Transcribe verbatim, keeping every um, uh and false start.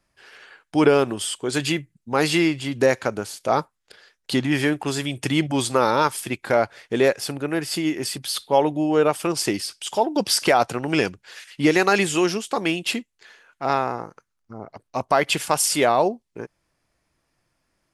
por anos, coisa de mais de, de décadas, tá? Que ele viveu inclusive em tribos na África. Ele é, se não me engano, esse, esse psicólogo era francês. Psicólogo ou psiquiatra, eu não me lembro. E ele analisou justamente a, a, a parte facial, né,